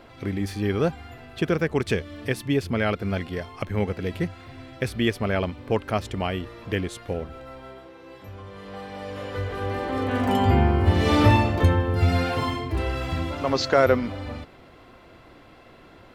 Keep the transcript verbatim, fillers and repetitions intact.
Release ചെയ്തത്. ചിത്രത്തെക്കുറിച്ച് S B S മലയാളത്തിന് നൽകിയ അഭിമുഖത്തിലേക്ക് S B S Malayalam പോഡ്കാസ്റ്റുമായി Delys Paul. നമസ്കാരം.